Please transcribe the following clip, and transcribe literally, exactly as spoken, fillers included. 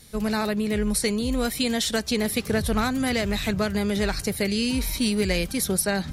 يوم العالمي للمسنين، وفي نشرتنا فكرة عن ملامح البرنامج الاحتفالي في ولاية سوسة.